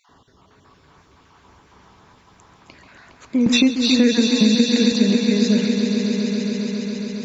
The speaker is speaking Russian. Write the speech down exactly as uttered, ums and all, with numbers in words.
Включить следующий телевизор.